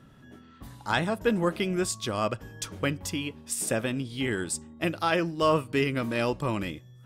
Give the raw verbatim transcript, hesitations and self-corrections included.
I have been working this job twenty-seven years, and I love being a mail pony.